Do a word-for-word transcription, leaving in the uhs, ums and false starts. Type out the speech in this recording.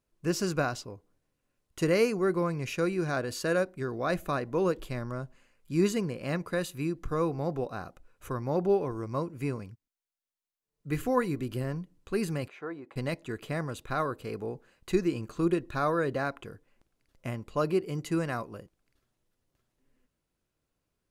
This is Basil. Today we're going to show you how to set up your Wi-Fi bullet camera using the Amcrest View Pro mobile app for mobile or remote viewing. Before you begin, please make sure you connect your camera's power cable to the included power adapter and plug it into an outlet.